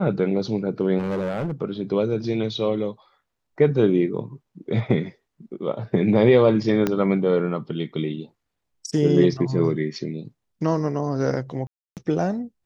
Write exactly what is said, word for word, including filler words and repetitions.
ah, tengas un rato bien agradable, pero si tú vas al cine solo, ¿qué te digo? Va- Nadie va al cine solamente a ver una peliculilla. Eso sí, Sí, estoy no, segurísimo. no, no, no, o sea, como plan.